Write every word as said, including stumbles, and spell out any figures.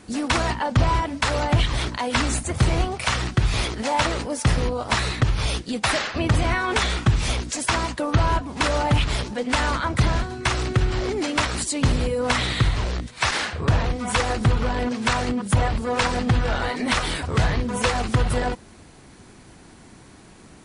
You were a bad boy, I used to think that it was cool. You took me down just like a Rob Roy, but now I'm coming after you. Run, devil, run, run, devil, run, run. Run, devil, devil.